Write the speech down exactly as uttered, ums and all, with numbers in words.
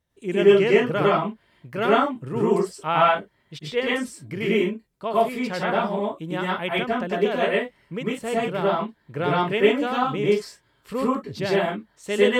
ᱤᱨᱟᱹᱞ ᱜᱮᱞ ᱜᱨᱟᱢ ᱜᱨᱟᱢ ᱨᱩᱴᱥ ᱟᱨ stems green coffee ᱪᱷᱟᱰᱟ ᱦᱚᱸ ᱤᱧᱟᱜ ᱟᱭᱴᱮᱢ ᱛᱟᱹᱞᱤᱠᱟ ᱨᱮ ᱢᱤᱫᱥᱟᱭ ᱜᱨᱟᱢ ᱜᱨᱟᱢ ᱠᱨᱮᱢᱤᱠᱟ ᱢᱤᱠᱥ ᱯᱷᱨᱩᱴ ᱡᱟᱢ ᱥᱮᱞᱮᱫ